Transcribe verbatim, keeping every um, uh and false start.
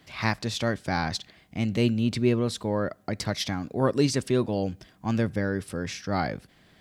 have to start fast, and they need to be able to score a touchdown or at least a field goal on their very first drive.